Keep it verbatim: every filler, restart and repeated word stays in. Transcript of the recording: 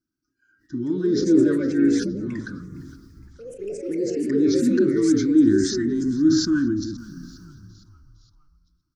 To all these new villagers, welcome. When you think of village leaders, the name Ruth Simons is